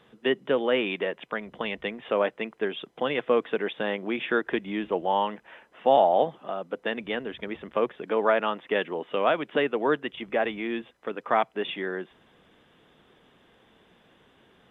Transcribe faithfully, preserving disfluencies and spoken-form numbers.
a bit delayed at spring planting, so I think there's plenty of folks that are saying we sure could use a long fall, uh, but then again, there's going to be some folks that go right on schedule. So I would say the word that you've got to use for the crop this year is